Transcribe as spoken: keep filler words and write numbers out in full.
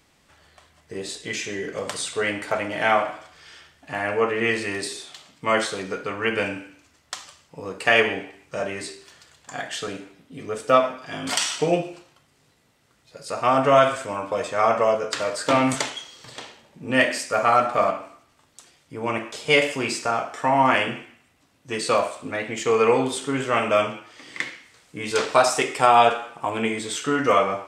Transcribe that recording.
this issue of the screen cutting out, and what it is is mostly that the ribbon or the cable that is actually you lift up and pull. So that's a hard drive. If you want to replace your hard drive, that's how it's done. Next, the hard part. You want to carefully start prying this off, making sure that all the screws are undone. Use a plastic card. I'm going to use a screwdriver